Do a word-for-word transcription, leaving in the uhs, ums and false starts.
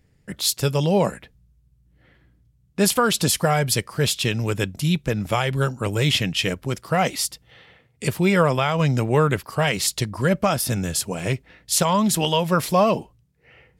to the Lord. This verse describes a Christian with a deep and vibrant relationship with Christ. If we are allowing the word of Christ to grip us in this way, songs will overflow.